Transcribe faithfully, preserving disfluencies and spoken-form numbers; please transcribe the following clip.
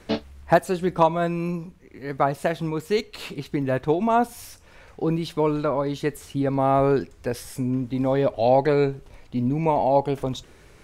Herzlich willkommen bei Session Musik. Ich bin der Thomas und ich wollte euch jetzt hier mal das, die neue Orgel, die Nummerorgel von